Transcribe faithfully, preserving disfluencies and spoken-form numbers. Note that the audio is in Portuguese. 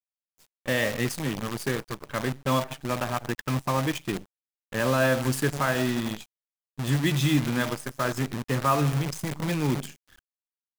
É, é isso mesmo. Você, eu acabei de dar uma pesquisada rápida aqui para não falar besteira. Ela é, você faz dividido, né? Você faz intervalos de vinte e cinco minutos.